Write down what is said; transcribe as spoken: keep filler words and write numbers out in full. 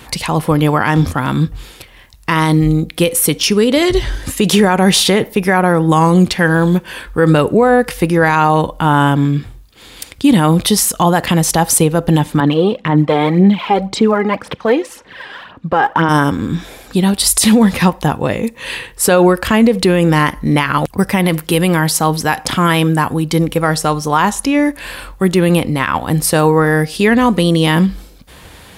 to California, where I'm from, and get situated, figure out our shit, figure out our long-term remote work, figure out, um, you know, just all that kind of stuff, save up enough money, and then head to our next place. But, um, you know, it just didn't work out that way. So we're kind of doing that now. We're kind of giving ourselves that time that we didn't give ourselves last year. We're doing it now. And so we're here in Albania.